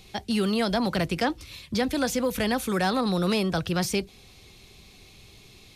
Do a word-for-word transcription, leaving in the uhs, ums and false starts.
i Unió Democràtica ja han fet la seva ofrena floral al monument del que va ser